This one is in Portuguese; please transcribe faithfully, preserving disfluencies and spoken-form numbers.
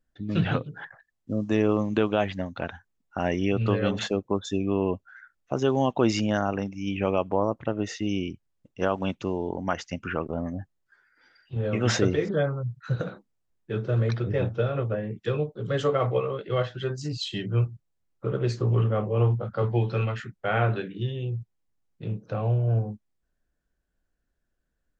Não deu, não deu, não deu gás não, cara. Aí eu tô vendo Não. se eu consigo fazer alguma coisinha além de jogar bola pra ver se eu aguento mais tempo jogando, né? É, E o bicho tá você? pegando. Eu também tô Pois é. tentando, velho. Eu não, mas jogar bola, eu acho que eu já desisti, viu? Toda vez que eu vou jogar bola, eu acabo voltando machucado ali. Então,